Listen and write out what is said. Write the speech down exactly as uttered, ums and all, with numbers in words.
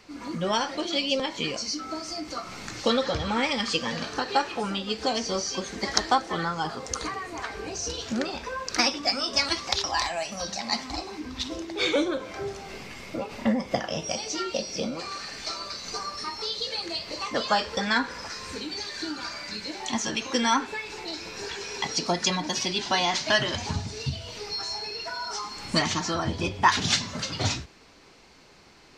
ドアップすぎますよ。この子の前足がね、片っぽ短いソックスで片っぽ長いソックスね。はい、来た、兄ちゃんが来た。悪い兄ちゃんが来たよね、あなたは優しいですよね。どこ行くの？遊び行くの？あっちこっちまたスリッパやっとる。ほら、誘われてった。